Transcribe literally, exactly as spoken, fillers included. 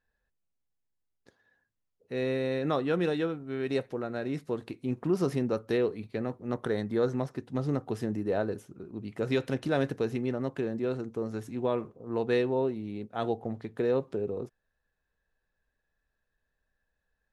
Eh, no, yo mira, yo bebería por la nariz porque incluso siendo ateo y que no, no cree en Dios, es más que más una cuestión de ideales, eh, ubicas. Yo tranquilamente puedo decir, mira, no creo en Dios, entonces igual lo bebo y hago como que creo, pero